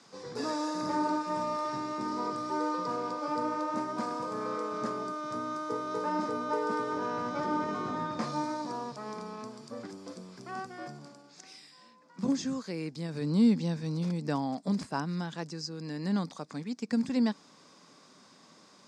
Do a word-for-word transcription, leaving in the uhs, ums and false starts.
Bonjour et bienvenue, bienvenue dans Ondes Femmes, Radio Zone quatre-vingt-treize point huit et comme tous les mercredis.